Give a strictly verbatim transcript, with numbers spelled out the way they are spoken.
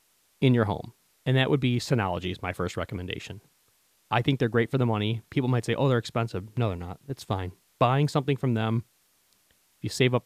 in your home, and that would be Synology is my first recommendation. I think they're great for the money. People might say, oh, they're expensive. No, they're not. It's fine. Buying something from them, if you save up